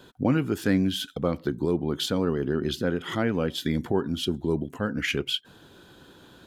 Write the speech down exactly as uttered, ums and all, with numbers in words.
One of the things about the Global Accelerator is that it highlights the importance of global partnerships.